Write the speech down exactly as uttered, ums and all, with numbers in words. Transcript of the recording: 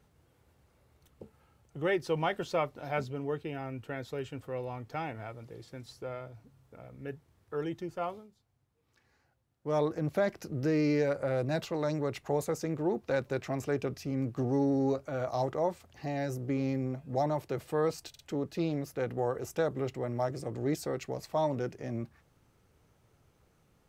Great. So Microsoft has been working on translation for a long time, haven't they? Since the uh, mid early two thousands? Well, in fact, the uh, natural language processing group that the translator team grew uh, out of has been one of the first two teams that were established when Microsoft Research was founded in